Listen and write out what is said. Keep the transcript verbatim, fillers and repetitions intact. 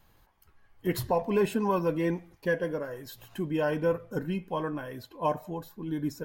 Its population was again categorized to be either repolonized or forcefully resettled.